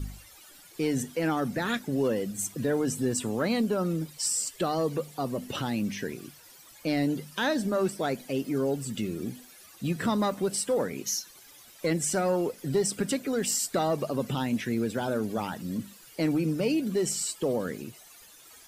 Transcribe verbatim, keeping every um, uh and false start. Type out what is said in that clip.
is in our backwoods, there was this random stub of a pine tree. And as most like eight-year-olds do, you come up with stories. And so this particular stub of a pine tree was rather rotten. And we made this story